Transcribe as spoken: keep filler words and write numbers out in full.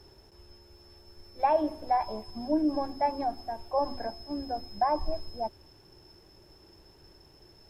La isla es muy montañosa con profundos valles y